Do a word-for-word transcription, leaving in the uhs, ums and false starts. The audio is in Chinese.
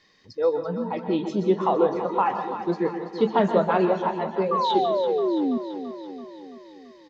我觉得我们还可以继续讨论这个话题，就是去探索哪里的海岸更有趣。